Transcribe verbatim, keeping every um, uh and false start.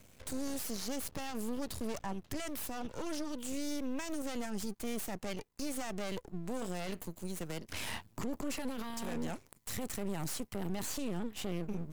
tous, j'espère vous retrouver en pleine forme. Aujourd'hui, ma nouvelle invitée s'appelle Isabelle Borel. Coucou Isabelle. Coucou Chanara. Tu vas bien ? Très très bien, super, merci. Hein. J'ai